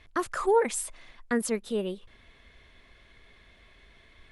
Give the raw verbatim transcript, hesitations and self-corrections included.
"Of course," answered Katy.